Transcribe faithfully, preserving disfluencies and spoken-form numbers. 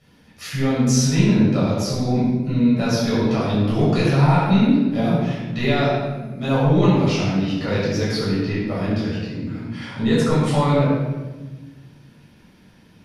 führen zwingend dazu, hm, dass wir unter einen Druck geraten, ja, der mit 'ner hohen Wahrscheinlichkeit die Sexualität beeinträchtigen kann. Und jetzt kommt folgende